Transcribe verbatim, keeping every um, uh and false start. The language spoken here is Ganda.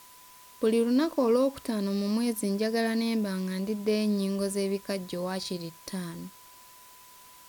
Buli lunaku olwokutaano mu mwezi njagala nemba nga ndiddeyo ennyingo z'ebikajjo waakiri ttaano.